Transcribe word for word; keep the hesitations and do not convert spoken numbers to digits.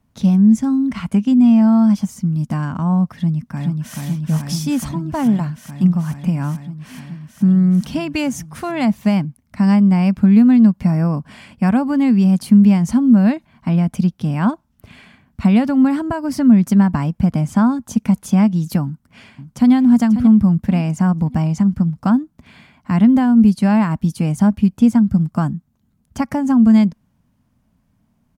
감성 가득이네요 하셨습니다. 어, 그러니까요. 그러니까요. 역시 성발라인 것 같아요. 음, 케이비에스 쿨 에프엠 강한나의 볼륨을 높여요. 여러분을 위해 준비한 선물 알려드릴게요. 반려동물 함바구스 물지마 마이패드에서 치카치약 이 종, 천연 화장품 봉프레에서 모바일 상품권, 아름다운 비주얼 아비주에서 뷰티 상품권, 착한 성분의